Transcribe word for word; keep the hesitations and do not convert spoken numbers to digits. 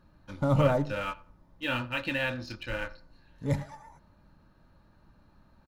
All but, right. Uh, you know, I can add and subtract. Yeah.